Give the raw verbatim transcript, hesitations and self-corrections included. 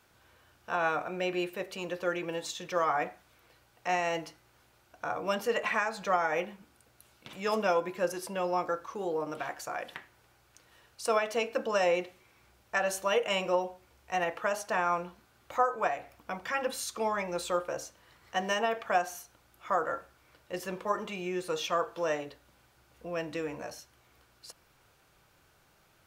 uh, maybe fifteen to thirty minutes to dry. And uh, once it has dried, you'll know because it's no longer cool on the backside. So I take the blade at a slight angle and I press down part way. I'm kind of scoring the surface, and then I press harder. It's important to use a sharp blade when doing this.